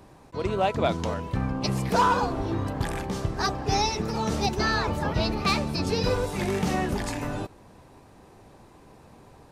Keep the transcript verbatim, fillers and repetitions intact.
What do you like about corn? It's cold! A good corn, but not. It has to choose.